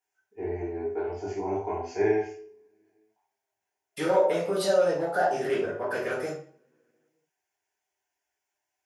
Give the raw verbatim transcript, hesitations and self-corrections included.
eh, pero no sé si vos los conocés. Yo he escuchado de Boca y River, porque creo que